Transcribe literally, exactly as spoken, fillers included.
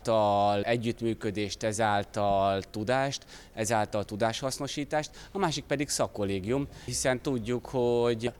ezáltal együttműködést, ezáltal tudást, ezáltal tudáshasznosítást, a másik pedig szakkollégium, hiszen tudjuk, hogy